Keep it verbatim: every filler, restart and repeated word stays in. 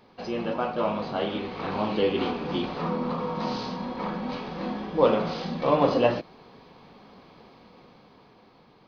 La siguiente parte vamos a ir al Monte Grimli. Bueno, vamos a la